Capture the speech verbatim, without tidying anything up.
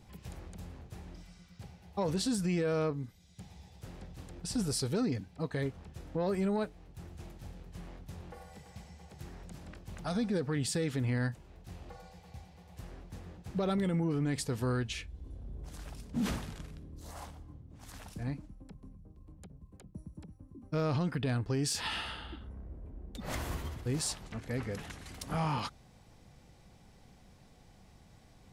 Oh, this is the, um... This is the civilian. Okay. Well, you know what? I think they're pretty safe in here. But I'm gonna move them next to Verge. Okay. Uh, hunker down, please. Please? Okay, good. Oh.